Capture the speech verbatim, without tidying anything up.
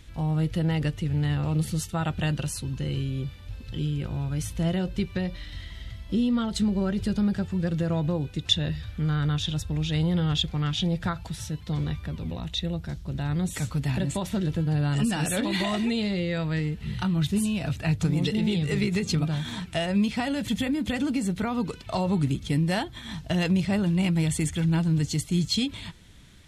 ovaj, te negativne, odnosno stvara predrasude i, i ovaj, stereotipe. I malo ćemo govoriti o tome kako garderoba utiče na naše raspoloženje, na naše ponašanje, kako se to nekad oblačilo, kako danas. Kako danas. Pretpostavljate da je danas slobodnije i ovaj... A možda i nije, eto vide, vide, vidjet ćemo. Da. E, Mihajlo je pripremio predloge za prvog ovog vikenda. E, Mihajlo nema, ja se iskreno nadam da će stići.